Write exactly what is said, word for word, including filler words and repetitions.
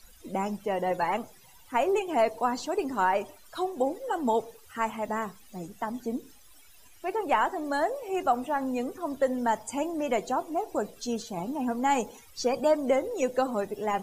đang chờ đợi bạn. Hãy liên hệ qua số điện thoại không bốn năm một hai hai ba bảy tám chín. Quý khán giả thân mến, hy vọng rằng những thông tin mà Tech Media Job Network chia sẻ ngày hôm nay sẽ đem đến nhiều cơ hội việc làm